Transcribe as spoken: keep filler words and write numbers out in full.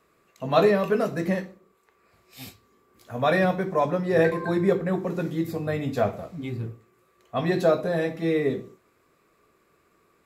हमारे यहाँ पे ना देखें, हमारे यहाँ पे प्रॉब्लम यह है कि कोई भी अपने ऊपर तनकीद सुनना ही नहीं चाहता। जी सर। हम ये चाहते हैं कि